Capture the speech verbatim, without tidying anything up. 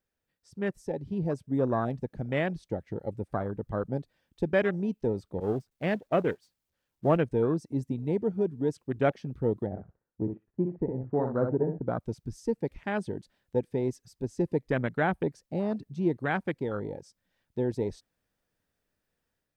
Smith said he has realigned the command structure of the fire department to better meet those goals and others. One of those is the Neighborhood Risk Reduction Program, which seeks to inform residents about the specific hazards that face specific demographics and geographic areas. There's a